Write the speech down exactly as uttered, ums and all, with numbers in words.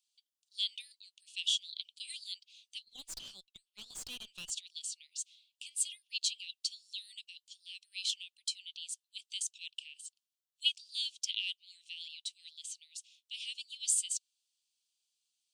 lender or professional in Garland that wants to help our real estate investor listeners, consider reaching out to learn about collaboration opportunities with this podcast. We'd love to add more value to our listeners by having you assist